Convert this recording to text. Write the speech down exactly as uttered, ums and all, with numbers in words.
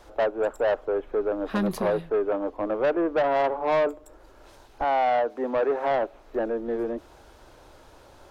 بعضی وقت افزایش پیدا میکنه، کاهش پیدا میکنه، ولی به هر حال بیماری هست. یعنی میبینید